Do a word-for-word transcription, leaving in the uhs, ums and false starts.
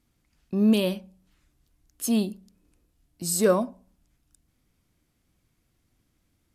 ме, ти, зё.